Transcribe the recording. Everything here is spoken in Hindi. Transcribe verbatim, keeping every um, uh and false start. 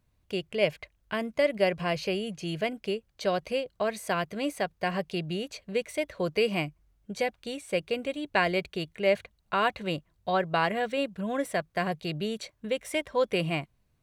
के क्लेफ़्ट अंतर्गर्भाशयी जीवन के चौथे और सातवें सप्ताह के बीच विकसित होते हैं, जबकि सेकेंडरी पैलेट के क्लेफ़्ट आठवें और बारहवें भ्रूण सप्ताह के बीच विकसित होते हैं।